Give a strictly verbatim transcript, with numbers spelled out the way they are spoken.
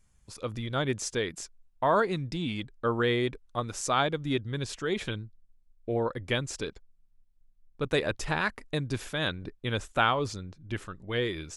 of the United States are indeed arrayed on the side of the administration or against it, but they attack and defend in a thousand different ways.